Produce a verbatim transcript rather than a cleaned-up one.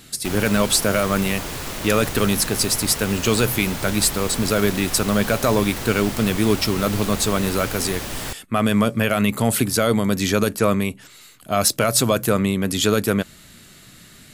Verejné obstarávanie, elektronické cesty, systém Josephine, takisto sme zaviedli cenové katalógy, ktoré úplne vylučujú nadhodnocovanie zákaziek. Máme meraný konflikt záujmov medzi žiadateľmi a spracovateľmi, medzi žiadateľmi